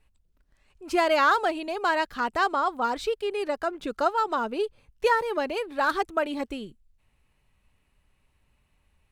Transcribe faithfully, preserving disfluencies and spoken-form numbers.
જ્યારે આ મહિને મારા ખાતામાં વાર્ષિકીની રકમ ચૂકવવામાં આવી ત્યારે મને રાહત મળી હતી.